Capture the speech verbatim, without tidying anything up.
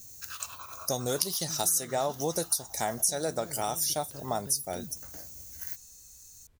Der nördliche Hassegau wurde zur Keimzelle der Grafschaft Mansfeld.